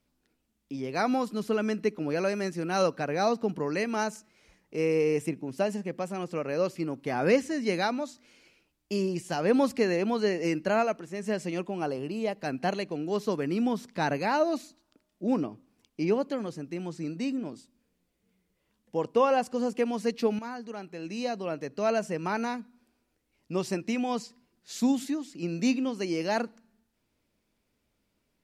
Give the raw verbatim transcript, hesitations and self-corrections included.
Y llegamos no solamente, como ya lo había mencionado, cargados con problemas, eh, circunstancias que pasan a nuestro alrededor, sino que a veces llegamos y sabemos que debemos de entrar a la presencia del Señor con alegría, cantarle con gozo. Venimos cargados, uno, y otro nos sentimos indignos por todas las cosas que hemos hecho mal durante el día, durante toda la semana. Nos sentimos sucios, indignos de llegar